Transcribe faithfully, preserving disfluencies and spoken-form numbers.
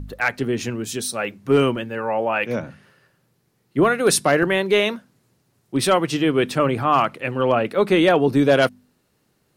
Activision was just like, boom, and they were all like, yeah. you want to do a Spider-Man game? We saw what you did with Tony Hawk, and we're like, okay, yeah, we'll do that after